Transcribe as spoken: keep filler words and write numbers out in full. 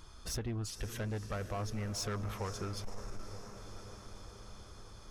The city was defended by Bosnian Serb forces.